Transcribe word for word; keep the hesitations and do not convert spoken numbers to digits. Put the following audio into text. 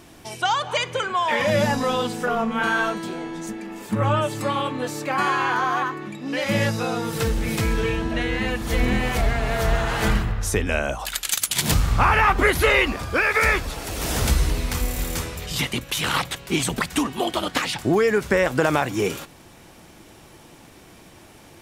Sautez tout le monde! And rose from mountains, throws from the sky, never revealing their death. C'est l'heure. À la piscine! Et vite! Il y a des pirates et ils ont pris tout le monde en otage. Où est le père de la mariée?